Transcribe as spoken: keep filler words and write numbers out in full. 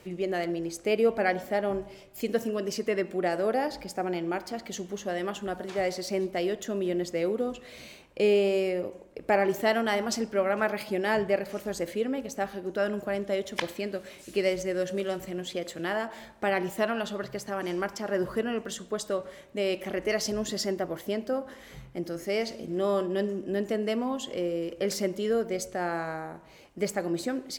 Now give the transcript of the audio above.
Vivienda del Ministerio, paralizaron ciento cincuenta y siete depuradoras que estaban en marcha, que supuso además una pérdida de sesenta y ocho millones de euros. Eh, paralizaron además el programa regional de refuerzos de firme, que estaba ejecutado en un cuarenta y ocho por ciento y que desde dos mil once no se ha hecho nada. Paralizaron las obras que estaban en marcha, redujeron el presupuesto de carreteras en un sesenta por ciento. Entonces, no, no, no entendemos eh, el sentido de esta, de esta comisión.